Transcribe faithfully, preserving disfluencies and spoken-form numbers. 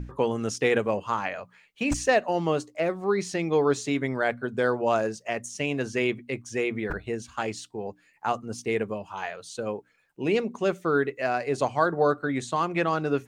in the state of Ohio. He set almost every single receiving record there was at Saint Xavier, his high school out in the state of Ohio. So Liam Clifford uh, is a hard worker. You saw him get onto the